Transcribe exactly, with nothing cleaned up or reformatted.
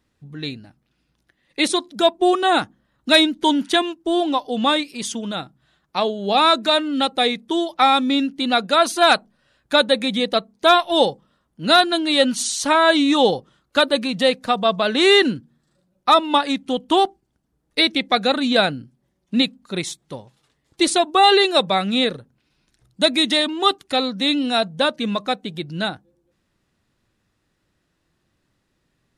blina. Isot gapuna, ngayon ton tiyempo nga umay isuna, awagan na tayto amin tinagasat, kadagijay tao, nga nangayan sayo, kadagijay kababalin, ang maitutup, iti pagarian ni Kristo. Ti sabali nga bangir, dagijay mo't kalding nga dati makatigid na.